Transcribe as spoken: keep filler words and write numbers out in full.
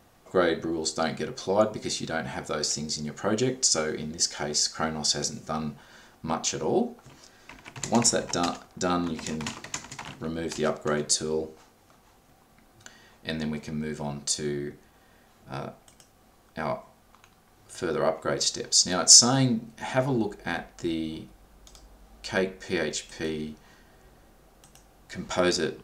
grade rules don't get applied because you don't have those things in your project. So in this case, Khronos hasn't done much at all. Once that's done, done, you can remove the upgrade tool, and then we can move on to uh, our further upgrade steps. Now it's saying have a look at the Cake P H P Composite